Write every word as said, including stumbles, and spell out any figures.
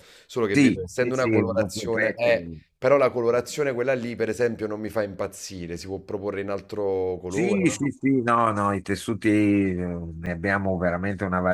Solo che Sì, vedo, sì, essendo una sì, molto colorazione, eh, tecnico. però la colorazione quella lì, per esempio, non mi fa impazzire, si può proporre in altro colore. Sì, sì, sì, no, no, i tessuti eh, ne abbiamo veramente una